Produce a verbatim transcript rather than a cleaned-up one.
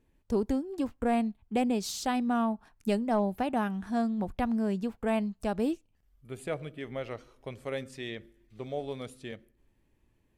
Thủ tướng Ukraine Denis Shmyhal dẫn đầu phái đoàn hơn một trăm người Ukraine cho biết,